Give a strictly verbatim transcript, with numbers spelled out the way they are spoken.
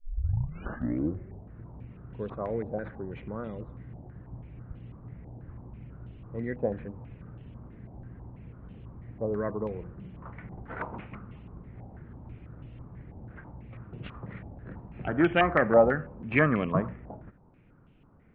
Of course, I always ask for your smiles and your attention. Brother Robert Owen. I do thank our brother, genuinely.